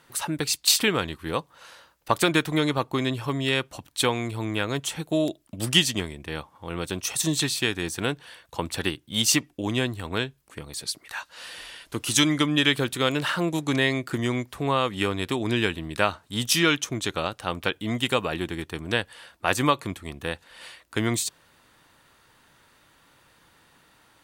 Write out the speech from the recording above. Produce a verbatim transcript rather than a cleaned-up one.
삼백십칠 일 만이고요. 박 전 대통령이 받고 있는 혐의의 법정 형량은 최고 무기징역인데요. 얼마 전 최순실 씨에 대해서는 검찰이 이십오 년형을 구형했었습니다. 또 기준금리를 결정하는 한국은행 금융통화위원회도 오늘 열립니다. 이주열 총재가 다음 달 임기가 만료되기 때문에 마지막 금통인데 금융시장